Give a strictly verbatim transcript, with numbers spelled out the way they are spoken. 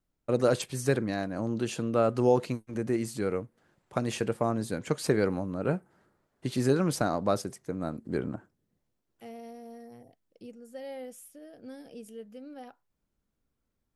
Arada açıp izlerim yani. Onun dışında The Walking Dead'i izliyorum. Punisher'ı falan izliyorum. Çok seviyorum onları. Hiç izledin mi sen bahsettiklerimden birini? Ee, Yıldızlar Arası'nı izledim ve